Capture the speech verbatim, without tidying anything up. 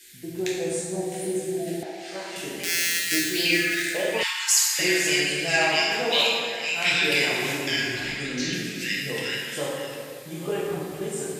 because there's no physical attraction between every person. Now, you know what? I'm here, I'm going to believe. No. So, you've got to be complacent.